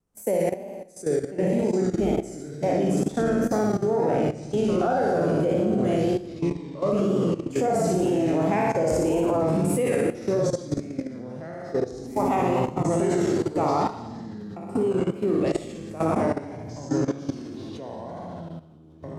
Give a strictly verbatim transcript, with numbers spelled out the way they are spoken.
said, said that if you will repent, that means turn from your way, any other way that you may be trusting in or have trusted in or consider for having a relationship with God, a clean and pure relationship with God.